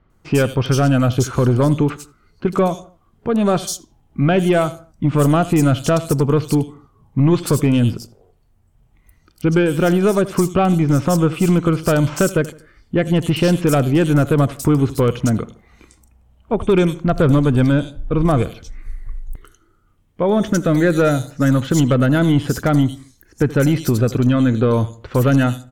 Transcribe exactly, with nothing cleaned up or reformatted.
poszerzania naszych horyzontów, tylko ponieważ media, informacje i nasz czas to po prostu mnóstwo pieniędzy. Żeby zrealizować swój plan biznesowy, firmy korzystają z setek, jak nie tysięcy lat wiedzy na temat wpływu społecznego, o którym na pewno będziemy rozmawiać. Połączmy tę wiedzę z najnowszymi badaniami i setkami specjalistów zatrudnionych do tworzenia